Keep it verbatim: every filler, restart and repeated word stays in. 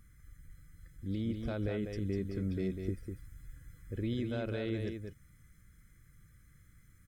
Líta leit litum litið, ríða reiðir.